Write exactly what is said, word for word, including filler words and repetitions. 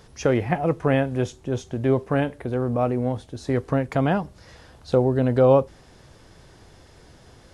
show you how to print, just, just to do a print, because everybody wants to see a print come out. So we're going to go up